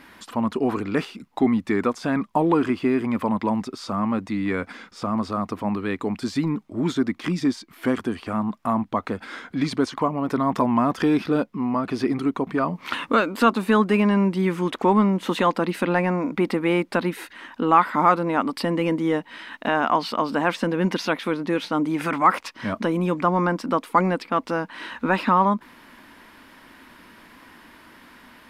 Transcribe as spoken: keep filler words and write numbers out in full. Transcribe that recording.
van het overlegcomité. Dat zijn alle regeringen van het land samen die uh, samen zaten van de week om te zien hoe ze de crisis verder gaan aanpakken. Lisbeth, ze kwamen met een aantal maatregelen. Maken ze indruk op jou? Er zaten veel dingen in die je voelt komen. Sociaal tarief verlengen, B T W-tarief laag houden. Ja, dat zijn dingen die je uh, als, als de herfst en de winter straks voor de deur staan, die je verwacht. Ja. Dat je niet op dat moment dat vangnet gaat uh, weghalen.